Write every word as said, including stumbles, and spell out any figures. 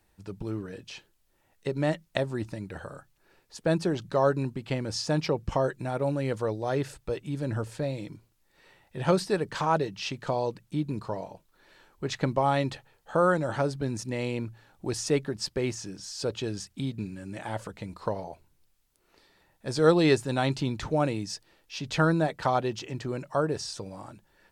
of the Blue Ridge. It meant everything to her. Spencer's garden became a central part not only of her life, but even her fame. It hosted a cottage she called Edencrawl, which combined her and her husband's name with sacred spaces such as Eden and the African crawl. As early as the nineteen twenties, she turned that cottage into an artist's salon,